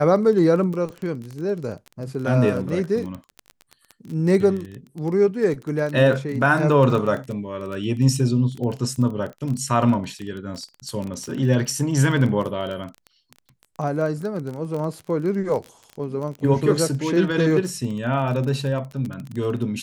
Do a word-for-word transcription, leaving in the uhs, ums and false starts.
Ya ben böyle yarım bırakıyorum dizileri de. Ben de Mesela yarım bıraktım neydi? bunu. Negan Ee, vuruyordu ya Glenn'le e, şeyin Ben de orada Erdoğan'la. bıraktım bu arada. Yedinci sezonun ortasında bıraktım. Sarmamıştı geriden s- sonrası. İlerikisini izlemedim bu arada hala ben. Hala izlemedim. O zaman spoiler yok. O zaman Yok yok, konuşulacak bir spoiler şey de yok. verebilirsin ya. Arada şey yaptım ben. Gördüm işte.